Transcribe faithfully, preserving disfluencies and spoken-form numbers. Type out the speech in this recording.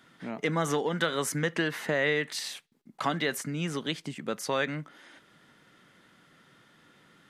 Ja. Immer so unteres Mittelfeld, konnte jetzt nie so richtig überzeugen.